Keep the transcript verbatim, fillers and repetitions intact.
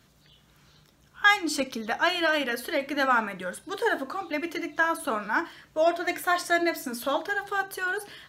Aynı şekilde ayrı ayrı sürekli devam ediyoruz. Bu tarafı komple bitirdikten sonra bu ortadaki saçların hepsini sol tarafa atıyoruz.